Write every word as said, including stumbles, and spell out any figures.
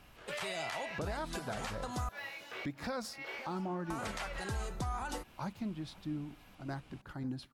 But after that day, because I'm already there, I can just do an act of kindness